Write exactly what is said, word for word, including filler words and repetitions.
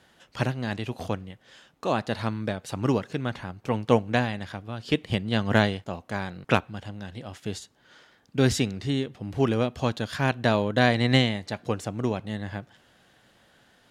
พนักงานที่ทุกคนเนี่ยก็อาจจะทำแบบสำรวจขึ้นมาถามตรงๆได้นะครับว่าคิดเห็นอย่างไรต่อการกลับมาทำงานที่ออฟฟิศโดยสิ่งที่ผมพูดเลยว่าพอจะคาดเดาได้แน่ๆจากผลสำรวจเนี่ยนะครับ